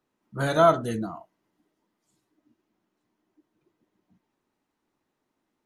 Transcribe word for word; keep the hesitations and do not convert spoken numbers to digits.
Where are they now?